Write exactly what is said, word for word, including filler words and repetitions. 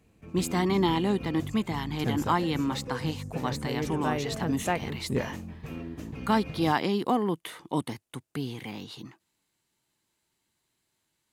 mistä en enää löytänyt mitään heidän aiemmasta hehkuvasta ja suloisesta mysteeristään. Kaikkia ei ollut otettu piireihin.